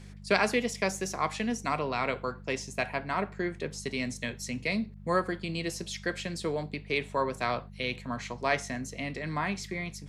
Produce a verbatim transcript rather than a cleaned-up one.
So as we discussed, this option is not allowed at workplaces that have not approved Obsidian's note syncing. Moreover, you need a subscription, so it won't be paid for without a commercial license. And in my experience,